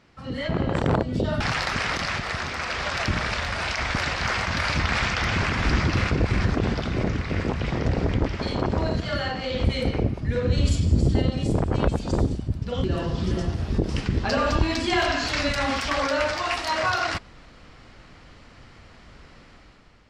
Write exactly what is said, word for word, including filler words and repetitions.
Le risque islamiste existe. Donc, alors je le dis à M. Mélenchon, la France n'a pas